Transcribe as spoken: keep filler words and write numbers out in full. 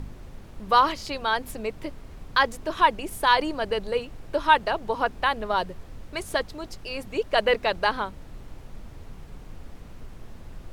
ਵਾਹ ਸ੍ਰੀਮਾਨ ਸਮਿਥ, ਅੱਜ ਤੁਹਾਡੀ ਸਾਰੀ ਮਦਦ ਲਈ ਤੁਹਾਡਾ ਬਹੁਤ ਧੰਨਵਾਦ। ਮੈਂ ਸੱਚਮੁੱਚ ਇਸ ਦੀ ਕਦਰ ਕਰਦਾ ਹਾਂ!